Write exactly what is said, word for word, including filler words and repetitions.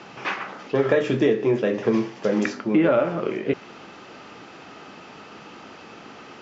Can guys shoot it at things like them primary school? Yeah.